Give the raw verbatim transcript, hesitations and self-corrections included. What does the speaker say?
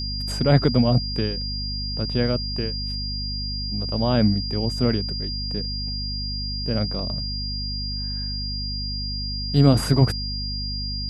辛いこともあって、立ち上がって、また前向いてオーストラリアとか行って、で、なんか、今すごく